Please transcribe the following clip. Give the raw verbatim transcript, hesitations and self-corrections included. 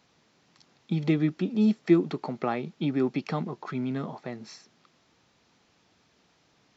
if they repeatedly fail to comply it will become a criminal offence